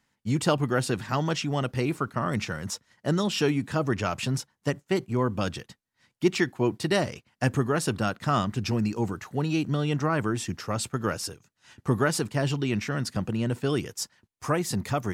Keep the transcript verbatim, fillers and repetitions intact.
You tell Progressive how much you want to pay for car insurance, and they'll show you coverage options that fit your budget. Get your quote today at Progressive dot com to join the over twenty-eight million drivers who trust Progressive. Progressive Casualty Insurance Company and Affiliates. Price and coverage.